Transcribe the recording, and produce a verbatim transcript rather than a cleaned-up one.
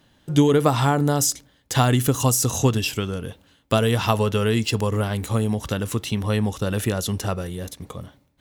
دوره و هر نسل تعریف خاص خودش رو داره برای هوادارایی که با رنگ‌های مختلف و تیم‌های مختلفی از اون تبعیت میکنن.